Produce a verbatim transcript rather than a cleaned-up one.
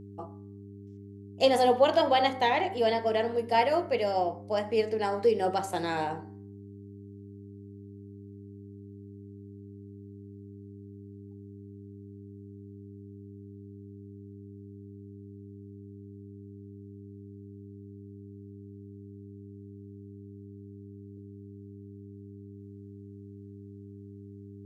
En los aeropuertos van a estar y van a cobrar muy caro, pero podés pedirte un auto y no pasa nada.